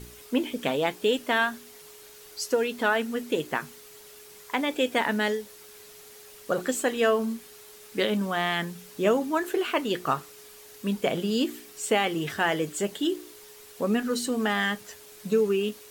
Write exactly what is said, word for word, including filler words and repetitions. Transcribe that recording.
من حكايات تيتا ستوري تايم with تيتا. أنا تيتا أمل، والقصة اليوم بعنوان يوم في الحديقة، من تأليف سالي خالد زكي، ومن رسومات دوي